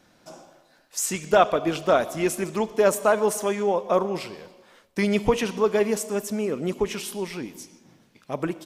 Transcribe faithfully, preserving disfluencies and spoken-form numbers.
Всегда побеждать. Если вдруг ты оставил свое оружие, ты не хочешь благовествовать мир, не хочешь служить, облеки